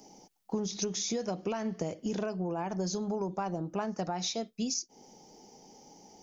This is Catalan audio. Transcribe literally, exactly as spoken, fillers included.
Construcció de planta irregular desenvolupada en planta baixa, pis i golfes.